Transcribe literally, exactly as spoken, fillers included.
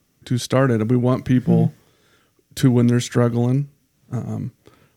to start it. We want people mm-hmm. to, when they're struggling, um,